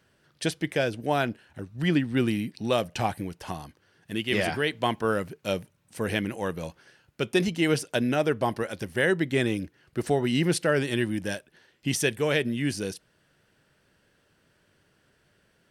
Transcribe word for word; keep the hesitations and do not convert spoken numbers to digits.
just because, one, I really, really loved talking with Tom. And he gave yeah. us a great bumper of, of for him in Orville. But then he gave us another bumper at the very beginning, before we even started the interview, that he said, go ahead and use this.